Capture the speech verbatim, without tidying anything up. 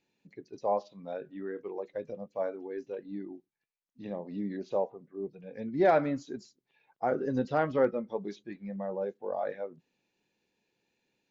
It's it's awesome that you were able to like identify the ways that you, you know, you yourself improved in it. And yeah, I mean, it's it's I, in the times where I've done public speaking in my life where I have